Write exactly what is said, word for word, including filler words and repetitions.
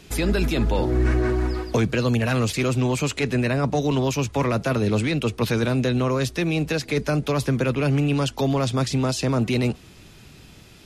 Del tiempo. Hoy predominarán los cielos nubosos que tenderán a poco nubosos por la tarde. Los vientos procederán del noroeste, mientras que tanto las temperaturas mínimas como las máximas se mantienen